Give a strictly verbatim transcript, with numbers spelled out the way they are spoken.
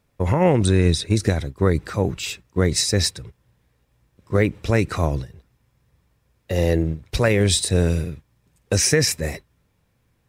Holmes is, he's got a great coach, great system, great play calling, and players to assist that.